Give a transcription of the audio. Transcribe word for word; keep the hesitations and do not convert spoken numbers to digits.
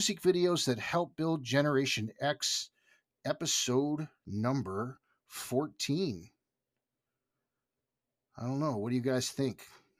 music videos that help build Generation X, episode number fourteen. I don't know. What do you guys think?